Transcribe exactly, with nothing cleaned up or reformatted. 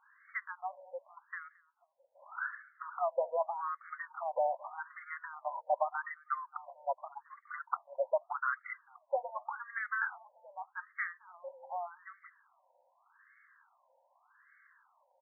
现在把我的把手然后我我把去好我把时间拿到我把它去做好我把时间拿我我把它去我我把时间拿我把它去我